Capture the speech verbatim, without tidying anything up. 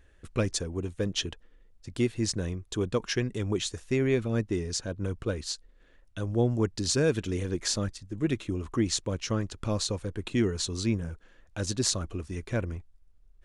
if Plato would have ventured to give his name to a doctrine in which the theory of ideas had no place, and one would deservedly have excited the ridicule of Greece by trying to pass off Epicurus or Zeno as a disciple of the Academy.